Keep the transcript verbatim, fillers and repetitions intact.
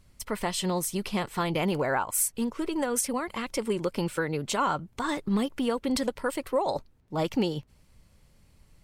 Professionals you can't find anywhere else, including those who aren't actively looking for a new job, but might be open to the perfect role, like me.